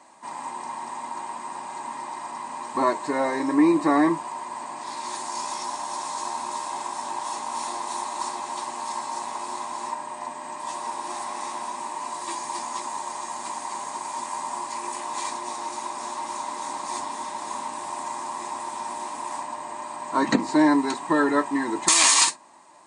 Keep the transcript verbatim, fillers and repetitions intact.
But uh, in the meantime, I can sand this part up near the top.